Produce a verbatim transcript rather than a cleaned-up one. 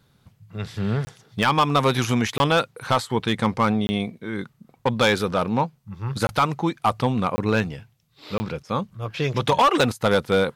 Mhm. Ja mam nawet już wymyślone hasło tej kampanii y, oddaję za darmo. Mhm. Zatankuj atom na Orlenie. Dobre, co? No pięknie. Bo to Orlen stawia te